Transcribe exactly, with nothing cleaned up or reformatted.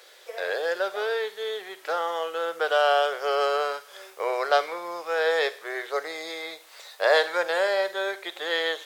Et la veille dix-huit ans, le ménage, oh l'amour est plus joli, elle venait de quitter